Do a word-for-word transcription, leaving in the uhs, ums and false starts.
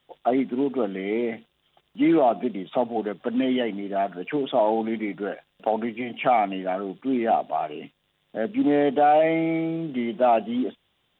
I drew to a lay. You are the support of Penay Nida, the choose our only did Foundation Charney, I will do ya body. A Pinay dying the Daji